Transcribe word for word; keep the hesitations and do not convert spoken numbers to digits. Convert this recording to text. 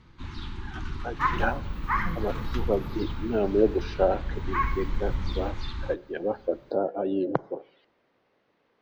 bagira abaturage inama yo gushaka ibigega bakajya bafata ay'imvura.